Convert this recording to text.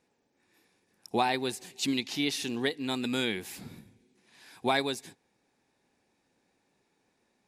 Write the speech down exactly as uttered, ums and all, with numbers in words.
Why was communication written on the move? Why was